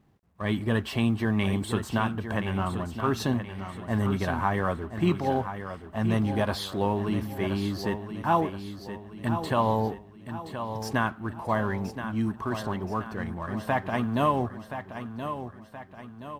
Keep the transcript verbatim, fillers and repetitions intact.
right? You got to change your name so it's not dependent on one person, and then you got to hire other people, and then you got to slowly phase it out until until it's not requiring you personally to work there anymore. In fact, I know. In fact, I know. In fact, I know.